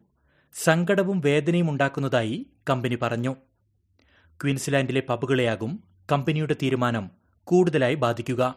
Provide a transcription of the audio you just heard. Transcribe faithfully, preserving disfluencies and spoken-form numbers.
സങ്കടവും വേദനയും ഉണ്ടാക്കുന്നതായി കമ്പനി പറഞ്ഞു. ക്വീൻസ്ലാൻഡിലെ പബ്ബുകളെയാകും കമ്പനിയുടെ തീരുമാനം കൂടുതലായി ബാധിക്കുക.